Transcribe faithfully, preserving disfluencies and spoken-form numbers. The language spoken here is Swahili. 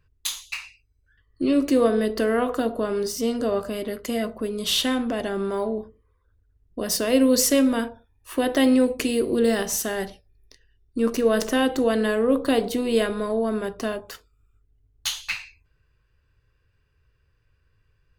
Nyuki wametoroka kwa mzinga wakaelekea kwenye shamba la maua. Waswahili husema, fuata nyuki ule asali. Nyuki watatu wanaruka juu ya maua matatu.